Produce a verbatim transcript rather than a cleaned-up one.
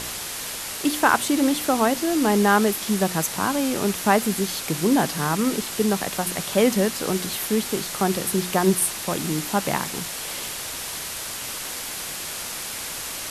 Ich verabschiede mich für heute. Mein Name ist Lisa Kaspari und falls Sie sich gewundert haben, ich bin noch etwas erkältet und ich fürchte, ich konnte es nicht ganz vor Ihnen verbergen.